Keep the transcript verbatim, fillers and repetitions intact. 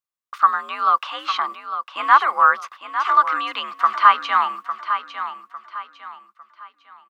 from her new location. In other words, telecommuting from Taichung.